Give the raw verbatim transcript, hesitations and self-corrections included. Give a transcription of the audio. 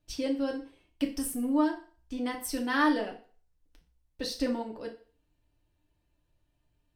akzeptieren würden, gibt es nur die nationale Bestimmung und